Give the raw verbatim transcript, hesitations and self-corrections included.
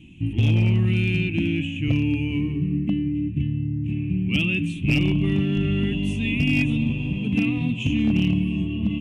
Florida shore. Well, it's snowbird season, but don't shoot 'em.